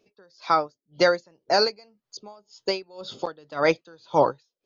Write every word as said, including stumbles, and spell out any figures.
director's house there is an elegant small stables for the director's horse.